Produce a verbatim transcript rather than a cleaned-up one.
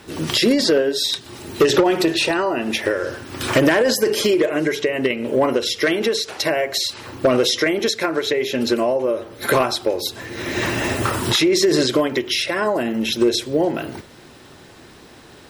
Jesus is going to challenge her. And that is the key to understanding one of the strangest texts, one of the strangest conversations in all the Gospels. Jesus is going to challenge this woman.